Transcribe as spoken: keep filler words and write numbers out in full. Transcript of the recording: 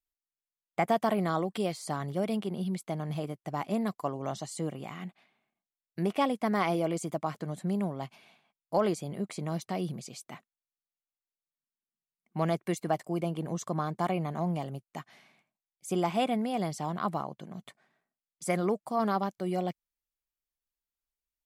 Tätä tarinaa lukiessaan joidenkin ihmisten on heitettävä ennakkoluulonsa syrjään. Mikäli tämä ei olisi tapahtunut minulle, olisin yksi noista ihmisistä. Monet pystyvät kuitenkin uskomaan tarinan ongelmitta, sillä heidän mielensä on avautunut. Sen lukko on avattu jollekin